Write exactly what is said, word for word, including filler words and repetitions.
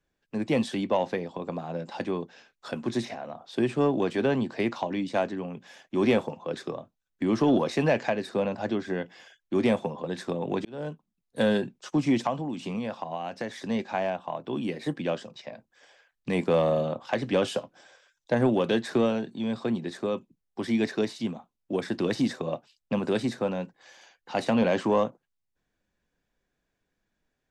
那个电池一报废或者干嘛的，它就很不值钱了。所以说，我觉得你可以考虑一下这种油电混合车。比如说我现在开的车呢，它就是油电混合的车，我觉得呃，出去长途旅行也好啊，在室内开也好，都也是比较省钱，那个还是比较省。但是我的车因为和你的车不是一个车系嘛，我是德系车，那么德系车呢，它相对来说